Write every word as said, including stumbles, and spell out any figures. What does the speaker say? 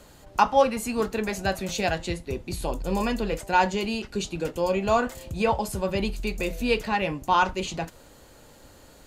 Apoi, desigur, trebuie să dați un share acestui episod. În momentul extragerii câștigătorilor, eu o să vă verific pe fiecare în parte și dacă